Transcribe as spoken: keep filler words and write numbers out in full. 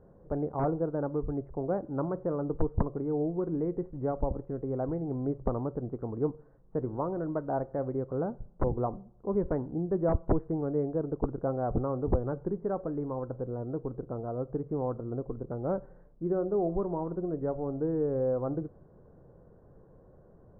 பண்ணி ஆளுங்கிறத நம்பர் பண்ணிச்சுக்கோங்க. நம்ம சேனல் வந்து போஸ்ட் பண்ணக்கூடிய ஒவ்வொரு லேட்டஸ்ட் ஜாப் ஆப்பர்ச்சுனிட்டி எல்லாமே நீங்கள் மிஸ் பண்ணாமல் தெரிஞ்சுக்க முடியும். சரி வாங்க நண்பர் டேரெக்டாக வீடியோக்குள்ளே போகலாம். Okay fine. இந்த ஜாப் போஸ்டிங் வந்து எங்கேருந்து கொடுத்துருக்காங்க அப்படின்னா வந்து பார்த்தீங்கன்னா திருச்சிராப்பள்ளி மாவட்டத்திலேருந்து கொடுத்துருக்காங்க. அதாவது திருச்சி மாவட்டத்திலேருந்து கொடுத்துருக்காங்க. இது வந்து ஒவ்வொரு மாவட்டத்துக்கும் இந்த ஜாப் வந்து வந்து